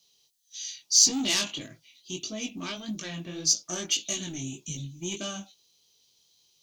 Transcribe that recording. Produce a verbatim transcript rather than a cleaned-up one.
Soon after, he played Marlon Brando's arch-enemy in Viva!